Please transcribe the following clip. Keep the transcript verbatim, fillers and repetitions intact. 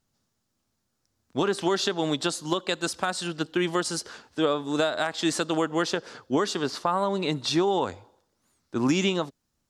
What is worship? When we just look at this passage with the three verses that actually said the word worship, worship is following in joy the leading of